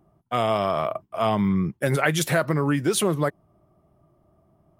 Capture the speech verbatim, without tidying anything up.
Uh, um, and I just happened to read this one. I'm like,